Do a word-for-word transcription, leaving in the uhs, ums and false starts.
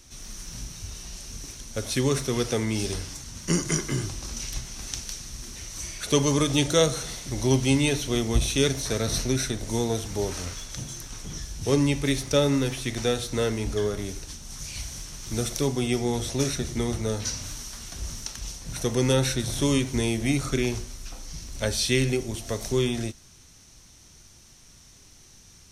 от всего, что в этом мире. Чтобы в рудниках, в глубине своего сердца расслышать голос Бога. Он непрестанно всегда с нами говорит. Но чтобы его услышать, нужно, чтобы наши суетные вихри осели, успокоились.